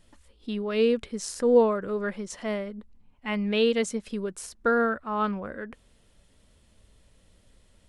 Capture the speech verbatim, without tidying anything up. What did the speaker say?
he waved his sword over his head and made as if he would spur onward.